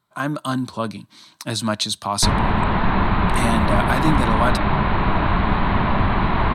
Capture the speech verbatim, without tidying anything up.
I'm unplugging as much as possible. And uh, I think that a lot